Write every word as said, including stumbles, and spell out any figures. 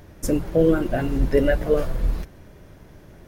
in Poland and the Netherlands.